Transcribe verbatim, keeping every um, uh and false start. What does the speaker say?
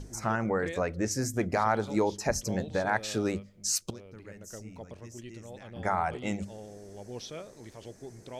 time where it's like, this is the God of the Old Testament that actually split the Red Sea. Like, this is that God. And